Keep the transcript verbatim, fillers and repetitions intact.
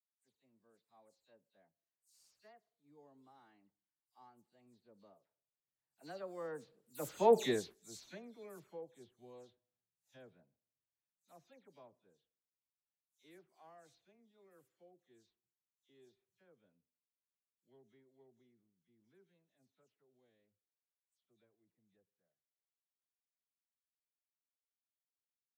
Interesting verse, how it says there. Set your mind on things above. In other words, the focus, the singular focus was heaven. Now think about this. If our singular focus is heaven, we'll be, we'll be, be living in such a way so that we can get there.